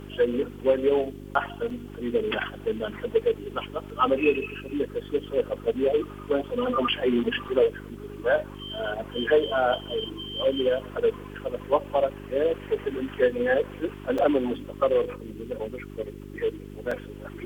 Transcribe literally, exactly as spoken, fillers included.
جيد، واليوم احسن تقريبا الى حد ما لحد هذه اللحظه. العمليه الانتخابيه تسير سيرها طبيعي، وانت ما عندهمش اي مشكله والحمد لله. آه الهيئه العليا على الانتخابات وفرت كافه الامكانيات، الامن مستقر والحمد لله، ونشكر بهذه المناسبه